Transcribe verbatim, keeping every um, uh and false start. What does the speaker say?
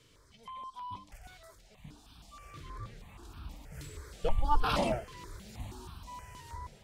Don't pull up that.